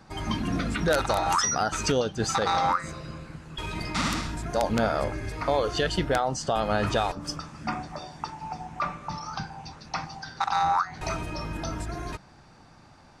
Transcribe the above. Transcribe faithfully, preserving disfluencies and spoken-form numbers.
That's awesome. I still at this second. Don't know. Oh, she actually bounced on when I jumped.